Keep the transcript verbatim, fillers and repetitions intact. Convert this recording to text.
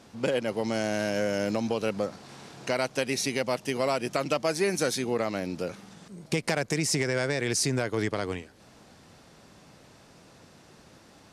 Bene, come non potrebbe, caratteristiche particolari, tanta pazienza sicuramente. Che caratteristiche deve avere il sindaco di Palagonia?